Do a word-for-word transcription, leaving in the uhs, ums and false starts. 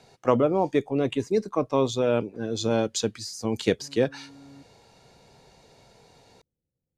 problemem opiekunek jest nie tylko to, że, że przepisy są kiepskie,